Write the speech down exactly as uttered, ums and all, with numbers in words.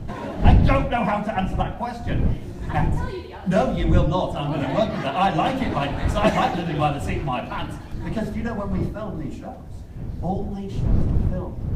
I don't know how to answer that question. I can tell you the answer. No, you will not. I'm going to work with that. I like it like this. I like living by the seat of my pants. Because, you know, when we film these shows, all these shows are filmed